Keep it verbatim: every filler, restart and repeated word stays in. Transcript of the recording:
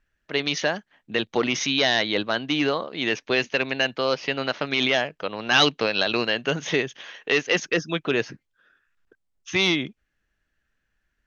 premisa del policía y el bandido, y después terminan todos siendo una familia con un auto en la luna. Entonces, es, es, es muy curioso. Sí,